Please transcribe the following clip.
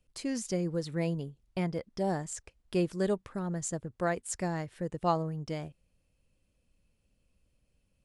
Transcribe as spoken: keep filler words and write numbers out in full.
Tuesday was rainy, and at dusk gave little promise of a bright sky for the following day.